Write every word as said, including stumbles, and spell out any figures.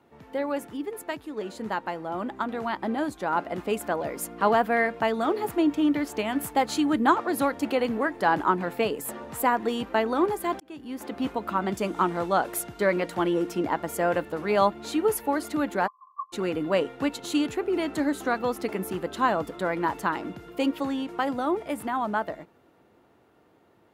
There was even speculation that Bailón underwent a nose job and face fillers. However, Bailón has maintained her stance that she would not resort to getting work done on her face. Sadly, Bailón has had to get used to people commenting on her looks. During a twenty eighteen episode of The Real, she was forced to address fluctuating weight, which she attributed to her struggles to conceive a child during that time. Thankfully, Bailón is now a mother.